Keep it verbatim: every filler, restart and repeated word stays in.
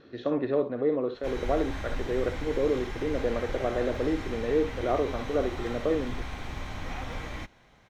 siis ongi soodne võimalus sõeluda valimispäkkide juures muude oluliste linnateemade kõrval välja poliitiline ja jõudsele arusaam tulevikulinna toimimisest.